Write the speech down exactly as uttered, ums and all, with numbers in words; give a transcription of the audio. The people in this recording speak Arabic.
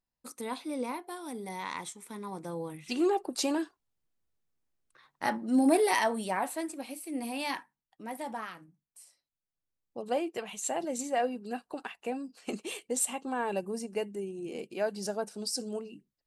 اقتراح للعبة ولا اشوف انا وادور؟ تيجي نلعب كوتشينه؟ أب- مملة قوي، عارفة انتي، بحس ان هي ماذا بعد. والله بتبقى بحسها لذيذه قوي، بنحكم احكام. لسه حاكمه على جوزي بجد، ي- يقعد يزغط في نص المول